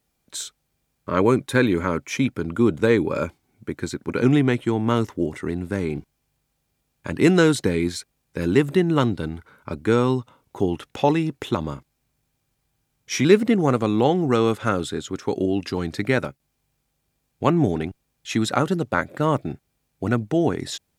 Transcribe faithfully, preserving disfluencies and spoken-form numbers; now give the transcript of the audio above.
I won't tell you how cheap and good they were, because it would only make your mouth water in vain. And in those days there lived in London a girl called Polly Plummer. She lived in one of a long row of houses which were all joined together. One morning she was out in the back garden when a boy